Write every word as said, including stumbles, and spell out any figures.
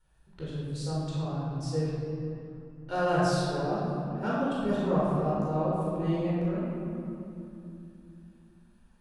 Considered for some time and said, "Alas, squire, how much better off art thou for being emperor?"